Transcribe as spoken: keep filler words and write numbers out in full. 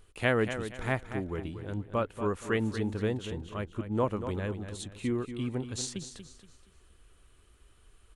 Carriage was packed already, and but for a friend's intervention, I could not have been able to secure even a seat.